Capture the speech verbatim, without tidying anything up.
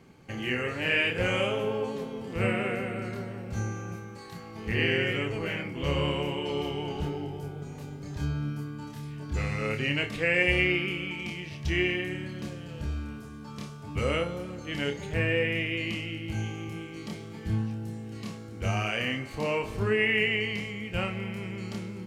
And your head over, hear the wind blow. Bird in a cage, dear, bird in a cage, dying for freedom,